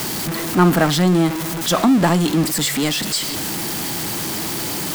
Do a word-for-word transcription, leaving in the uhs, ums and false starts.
Mam wrażenie, że on daje im w coś wierzyć.